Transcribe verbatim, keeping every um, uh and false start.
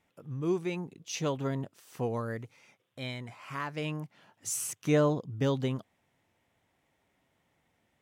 moving children forward and having skill building